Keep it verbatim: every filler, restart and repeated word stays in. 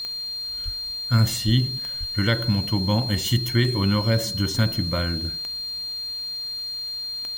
Ainsi, le lac Montauban est situé au nord-est de Saint-Ubalde.